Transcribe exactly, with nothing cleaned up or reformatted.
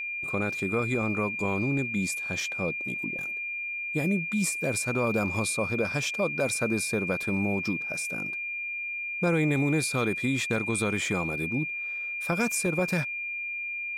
کند که گاهی آن را قانون بیست هشتاد میگویند. یعنی بیست درصد آدم‌ها صاحب هشتاد درصد ثروت موجود هستند. برای نمونه سال پیش در گزارشی آمده بود فقط ثروت